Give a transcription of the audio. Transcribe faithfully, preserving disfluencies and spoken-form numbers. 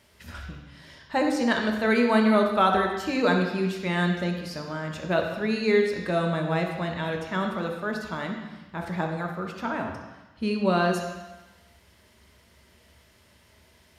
Hi, Christina. I'm a thirty-one-year-old father of two. I'm a huge fan. Thank you so much. About three years ago, my wife went out of town for the first time after having our first child. He was